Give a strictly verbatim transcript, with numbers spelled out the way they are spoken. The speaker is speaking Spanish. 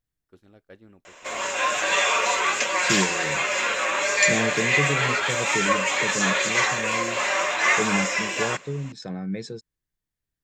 en la calle uno puede... Sí, no, tienen que ser unas cafeterías, que tener como ahí, como un un cuarto donde están las mesas